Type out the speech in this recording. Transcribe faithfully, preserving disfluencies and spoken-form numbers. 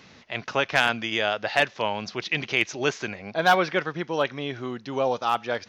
and click on the uh, the headphones, which indicates listening. And that was good for people like me who do well with objects